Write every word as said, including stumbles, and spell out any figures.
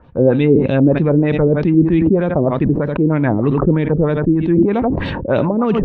මේ මැතිවරණය පැවැත්විය යුතුයි කියලා, තවත් පිටසක් කියනවා නෑ අලුත් ක්‍රමයකට පැවැත්විය යුතුයි කියලා. මනෝජ්